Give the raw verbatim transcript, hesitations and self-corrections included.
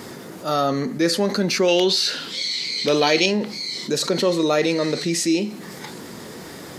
Um, this one controls the lighting. This controls the lighting on the P C.